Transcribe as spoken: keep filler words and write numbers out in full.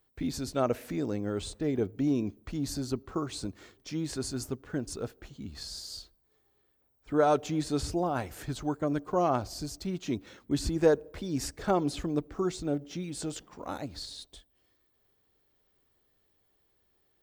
Peace is not a feeling or a state of being. Peace is a person. Jesus is the Prince of Peace. Throughout Jesus' life, his work on the cross, his teaching, we see that peace comes from the person of Jesus Christ.